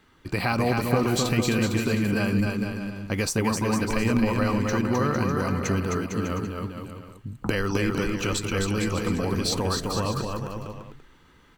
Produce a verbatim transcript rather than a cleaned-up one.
They had all the photos taken and everything, and then, then I guess they weren't willing to pay him what Real Madrid were, and Real Madrid are, you know, barely, but just barely, like a more historic club.